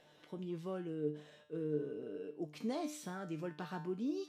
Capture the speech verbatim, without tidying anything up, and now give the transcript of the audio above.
Premier vol euh, euh, au C N E S, hein, des vols paraboliques.